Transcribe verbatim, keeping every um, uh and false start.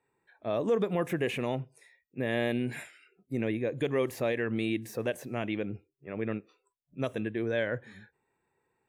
Uh, a little bit more traditional. Then, you know, you got Good Road cider, mead. So that's not even, you know, we don't, nothing to do there.